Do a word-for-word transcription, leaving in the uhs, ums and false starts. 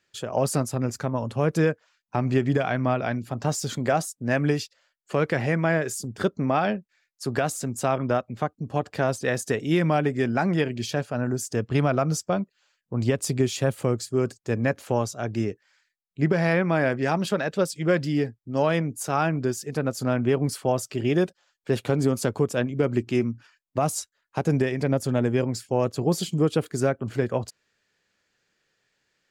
Auslandshandelskammer. Und heute haben wir wieder einmal einen fantastischen Gast, nämlich Volker Hellmeier ist zum dritten Mal zu Gast im Zahlen-Daten-Fakten-Podcast. Er ist der ehemalige langjährige Chefanalyst der Bremer Landesbank und jetzige Chefvolkswirt der Netforce A G. Lieber Herr Hellmeier, wir haben schon etwas über die neuen Zahlen des Internationalen Währungsfonds geredet. Vielleicht können Sie uns da kurz einen Überblick geben. Was hat denn der Internationale Währungsfonds zur russischen Wirtschaft gesagt und vielleicht auch